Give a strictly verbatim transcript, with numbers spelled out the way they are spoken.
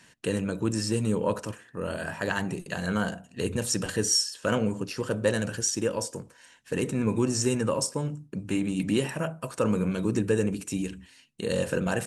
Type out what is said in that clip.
كان المجهود الذهني هو اكتر آه، حاجه عندي. يعني انا لقيت نفسي بخس، فانا ما كنتش واخد بالي انا بخس ليه اصلا. فلقيت ان المجهود الذهني ده اصلا بي بي بيحرق اكتر من المجهود البدني بكتير. آه، فلما عرفت